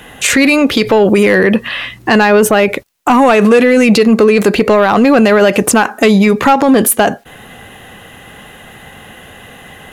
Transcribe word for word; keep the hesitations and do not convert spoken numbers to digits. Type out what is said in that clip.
treating people weird. And I was like, oh, I literally didn't believe the people around me when they were like, it's not a you problem, it's that